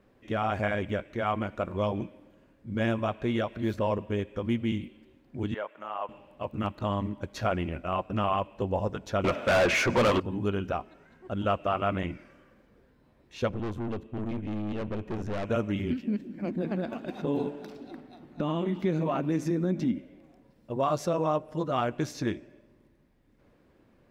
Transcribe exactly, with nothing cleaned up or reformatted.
क्या है या क्या मैं कर रहा हूँ। मैं वाकई अपने तौर पे कभी भी मुझे अपना आप अपना काम अच्छा नहीं लगता, अपना आप तो बहुत अच्छा लगता है। शुक्र अल्हम्दुलिल्लाह, अल्लाह ताला ने शक्ल सूरत पूरी दी है, बल्कि ज़्यादा दी है। तो काम के हवाले से ना जी, वाह साहब आप खुद आर्टिस्ट से